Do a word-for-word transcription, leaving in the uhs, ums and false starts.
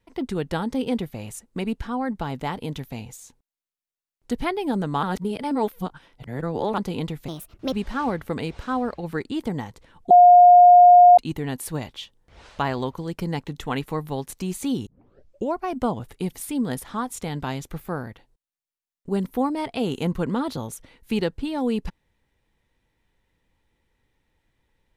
connected to a Dante interface may be powered by that interface. Depending on the model, the Dante interface may be powered from a Power over Ethernet or Ethernet switch, by a locally connected twenty-four volts D C, or by both if seamless hot standby is preferred. When Format A input modules feed a P O E